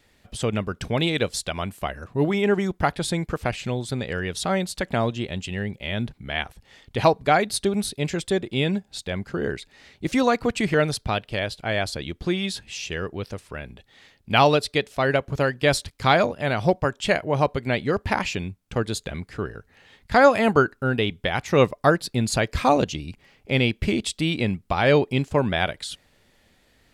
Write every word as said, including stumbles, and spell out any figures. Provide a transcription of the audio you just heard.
Episode number twenty-eight of STEM on Fire, where we interview practicing professionals in the area of science, technology, engineering, and math to help guide students interested in STEM careers. If you like what you hear on this podcast, I ask that you please share it with a friend. Now let's get fired up with our guest, Kyle, and I hope our chat will help ignite your passion towards a STEM career. Kyle Ambert earned a Bachelor of Arts in Psychology and a P H D in Bioinformatics.